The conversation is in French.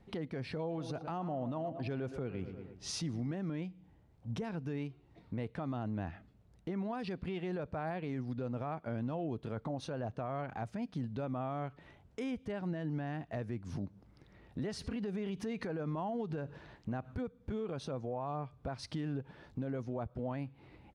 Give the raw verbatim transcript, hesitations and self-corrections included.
quelque chose en mon nom, je le ferai. Si vous m'aimez, gardez mes commandements. Et moi, je prierai le Père et il vous donnera un autre consolateur afin qu'il demeure éternellement avec vous. L'Esprit de vérité que le monde n'a pas pu recevoir parce qu'il ne le voit point